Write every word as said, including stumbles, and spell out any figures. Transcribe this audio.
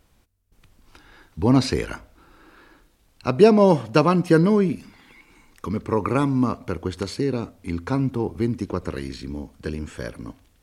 Buonasera. Abbiamo davanti a noi come programma per questa sera il canto ventiquattresimo dell'Inferno.